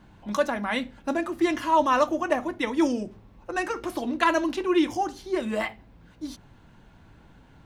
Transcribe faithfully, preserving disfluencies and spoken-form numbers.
มึงเข้าใจไหมแล้วแม่งก็เฟี้ยงข้าวมาแล้วกูก็แดกก๋วยเตี๋ยวอยู่แล้วแม่งก็ผสมกันนะมึงคิดดูดิโคตรเหี้ยแหละ